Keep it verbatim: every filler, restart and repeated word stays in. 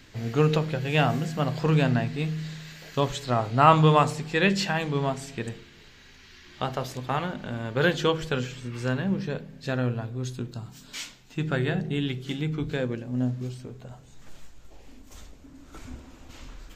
Gultopga qilganmiz. Mana qurigandan keyin yopishtiramiz. Nam bo'lmasligi kerak, chang bo'lmasligi kerak. Batafsil qani, birinchi yopishtirishimiz bizani o'sha jarayonlarni ko'rsatib o'tamiz. Tepaga ellik yillik po'kay bilan uni ko'rsatib o'tamiz.